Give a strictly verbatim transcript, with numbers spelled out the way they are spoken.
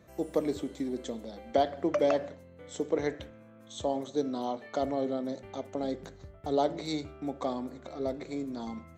ਉੱਪਰਲੀ ਸੂਚੀ ਦੇ ਵਿੱਚ ਆਉਂਦਾ ਹੈ। Back to back super hit songs ਦੇ ਨਾਲ ਕਰਨ ਔਜਲਾ ਨੇ ਆਪਣਾ ਇੱਕ ਅਲੱਗ ਹੀ ਮੁਕਾਮ, ਇੱਕ ਅਲੱਗ ਹੀ ਨਾਮ